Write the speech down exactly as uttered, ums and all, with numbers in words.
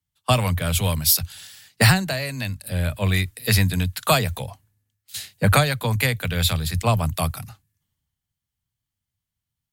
harvoin käy Suomessa. Ja häntä ennen äh, oli esiintynyt Kaija K. Ja Kaija K:n keikkatyössä oli sitten lavan takana.